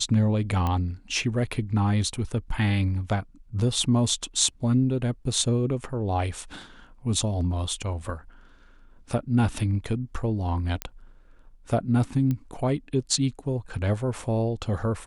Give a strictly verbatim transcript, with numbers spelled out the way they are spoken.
nearly gone, she recognized with a pang that this most splendid episode of her life was almost over, that nothing could prolong it, that nothing quite its equal could ever fall to her